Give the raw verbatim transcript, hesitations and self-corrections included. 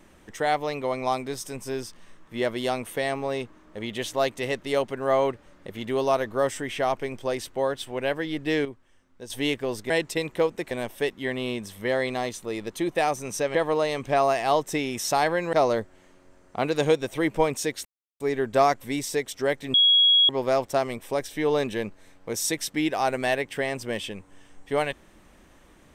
you're traveling, going long distances, if you have a young family, if you just like to hit the open road, if you do a lot of grocery shopping, play sports, whatever you do, this vehicle's red tint coat that's going to fit your needs very nicely. The two thousand seven Chevrolet Impala L T Siren color. Under the hood, the three point six liter D O C V six direct injection turbo valve timing flex fuel engine with six speed automatic transmission. If you want to